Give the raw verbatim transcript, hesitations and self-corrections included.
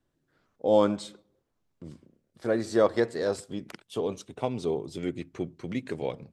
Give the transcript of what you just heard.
Und vielleicht ist sie auch jetzt erst wie zu uns gekommen, so, so wirklich pu publik geworden.